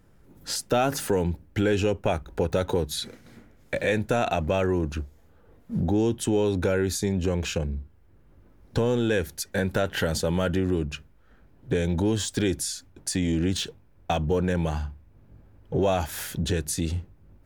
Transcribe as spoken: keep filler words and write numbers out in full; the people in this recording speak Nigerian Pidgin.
Start from Pleasure Park, Port Harcourt, enter Aba Road, go towards Garrison Junction, turn left, enter Transamadi Road, then go straight till you reach Abonema, Wharf Jetty.